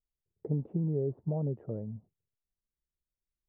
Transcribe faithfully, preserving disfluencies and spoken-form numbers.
continuous monitoring